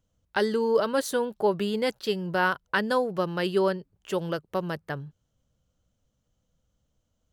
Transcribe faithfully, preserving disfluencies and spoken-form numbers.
ꯑꯂꯨ ꯑꯃꯁꯨꯡ ꯀꯣꯕꯤꯅꯆꯤꯡꯕ ꯑꯅꯧꯕ ꯃꯌꯣꯟ ꯆꯣꯡꯂꯛꯄ ꯃꯇꯝ꯫